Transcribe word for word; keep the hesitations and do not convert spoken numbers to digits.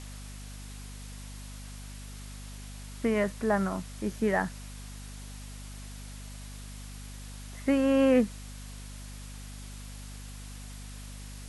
Sí, es plano y sí da. Sí.